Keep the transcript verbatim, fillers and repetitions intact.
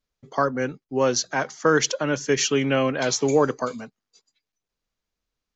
Department was at first unofficially known as the War Department.